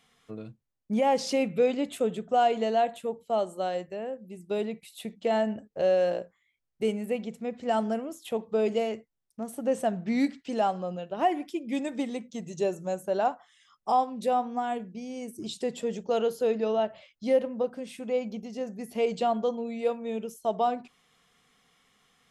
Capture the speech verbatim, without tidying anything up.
Ya şey böyle çocuklu aileler çok fazlaydı. Biz böyle küçükken e, denize gitme planlarımız çok böyle nasıl desem büyük planlanırdı. Halbuki günübirlik gideceğiz mesela. Amcamlar biz işte çocuklara söylüyorlar. Yarın bakın şuraya gideceğiz. Biz heyecandan uyuyamıyoruz. Sabah